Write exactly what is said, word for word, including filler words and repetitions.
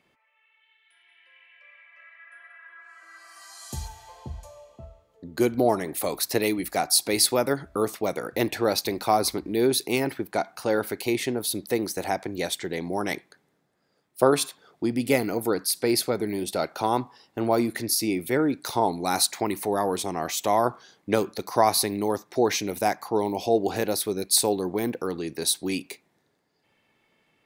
Good morning, folks. Today we've got space weather, Earth weather, interesting cosmic news, and we've got clarification of some things that happened yesterday morning. First, we begin over at space weather news dot com, and while you can see a very calm last twenty-four hours on our star, note the crossing north portion of that coronal hole will hit us with its solar wind early this week.